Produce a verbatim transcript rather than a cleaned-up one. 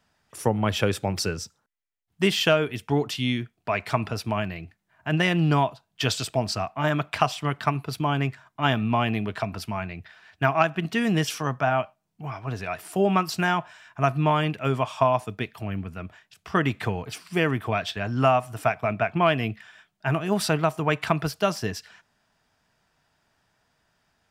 from my show sponsors. This show is brought to you by Compass Mining, and they are not just a sponsor. I am a customer of Compass Mining. I am mining with Compass Mining. Now, I've been doing this for about, wow, what is it, like four months now, and I've mined over half a Bitcoin with them. It's pretty cool. It's very cool, actually. I love the fact that I'm back mining, and I also love the way Compass does this.